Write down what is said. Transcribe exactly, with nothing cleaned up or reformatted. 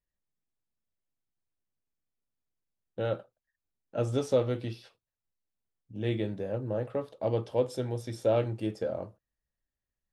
Ja, also das war wirklich legendär, Minecraft, aber trotzdem muss ich sagen, G T A.